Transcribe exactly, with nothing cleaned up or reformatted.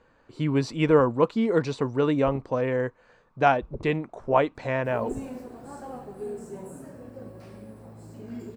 he was either a rookie or just a really young player that didn't quite pan out.